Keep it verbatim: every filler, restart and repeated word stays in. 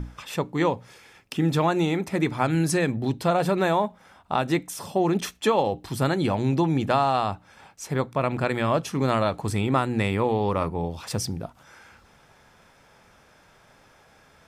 하셨고요. 김정아님, 테디 밤새 무탈하셨나요? 아직 서울은 춥죠? 부산은 영도입니다. 새벽바람 가르며 출근하라 고생이 많네요. 라고 하셨습니다.